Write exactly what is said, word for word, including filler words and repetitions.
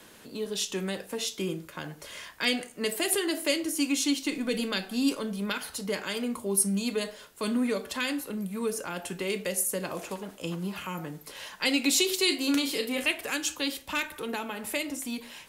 ihre Stimme verstehen kann. Eine fesselnde Fantasy-Geschichte über die Magie und die Macht der einen großen Liebe von New York Times und U S A Today Bestseller-Autorin Amy Harmon. Eine Geschichte, die mich direkt anspricht, packt und da mein Fantasy